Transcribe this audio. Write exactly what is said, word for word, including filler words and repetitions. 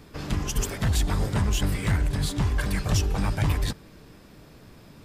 Στους δέκα ξυπαγωμένους εφιάλτες, κάτι απρόσωπο να πάει και τις